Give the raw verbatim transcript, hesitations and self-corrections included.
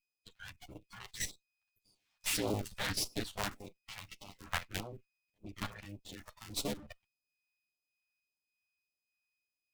So that's this one right now. We go into console.